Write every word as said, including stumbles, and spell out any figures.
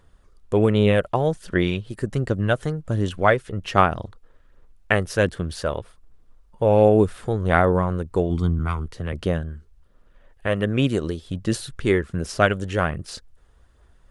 But when he had all three, he could think of nothing but his wife and child, and said to himself, "Oh, if only I were on the Golden Mountain again!" And immediately he disappeared from the sight of the giants.